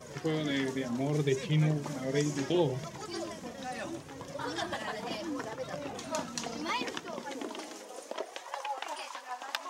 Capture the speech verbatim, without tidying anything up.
Un juego de, de amor, de chino, ahora hay de todo.